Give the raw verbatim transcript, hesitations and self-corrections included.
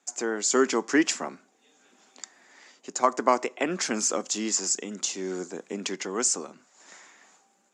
Pastor Sergio preached from. He talked about the entrance of Jesus into the into Jerusalem.